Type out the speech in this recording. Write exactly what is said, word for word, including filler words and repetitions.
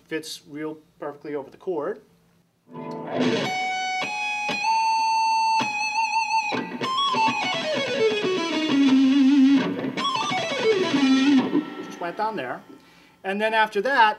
fits real perfectly over the chord. Went down there, and then after that